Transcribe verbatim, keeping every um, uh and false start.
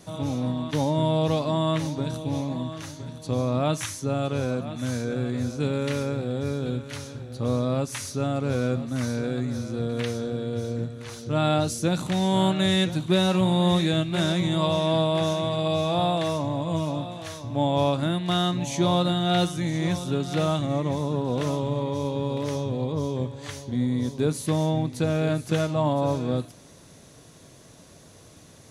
خون قرآن بخون تا از سر نیزه تا از سر نیزه رست خونید به روی نیا ماه من شد عزیز زهرا میده صوت تلاوت